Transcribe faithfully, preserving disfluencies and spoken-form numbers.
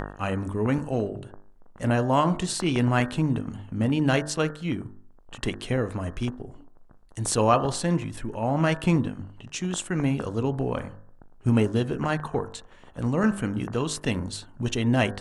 I am growing old, and I long to see in my kingdom many knights like you to take care of my people. And so I will send you through all my kingdom to choose for me a little boy, who may live at my court and learn from you those things which a knight